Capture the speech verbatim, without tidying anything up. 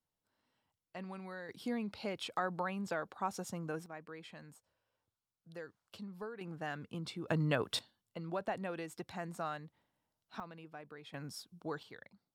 And when we're hearing pitch, our brains are processing those vibrations. They're converting them into a note. And what that note is depends on how many vibrations we're hearing.